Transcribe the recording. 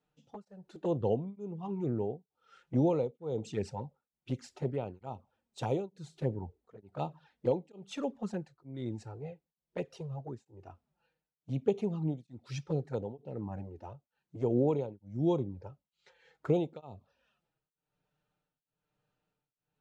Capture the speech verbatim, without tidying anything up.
십 퍼센트도 넘는 확률로 유월 에프오엠씨에서 빅스텝이 아니라 자이언트 스텝으로, 그러니까 영 점 칠오 퍼센트 금리 인상에 배팅하고 있습니다. 이 배팅 확률이 지금 구십 퍼센트가 넘었다는 말입니다. 이게 오월이 아니고 유월입니다. 그러니까